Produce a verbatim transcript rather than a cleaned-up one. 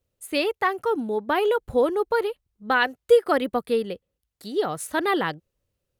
ସେ ତାଙ୍କ mobile phone ଉପରେ ବାନ୍ତି କରିପକେଇଲେ । କି ଅସନା ଲାଗୁ!